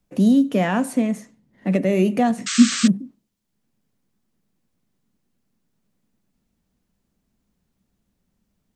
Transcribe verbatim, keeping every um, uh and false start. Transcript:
¿Ti qué haces? ¿A qué te dedicas?